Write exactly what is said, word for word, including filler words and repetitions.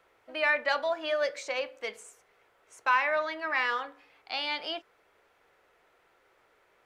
Be our double helix shape that's spiraling around, and each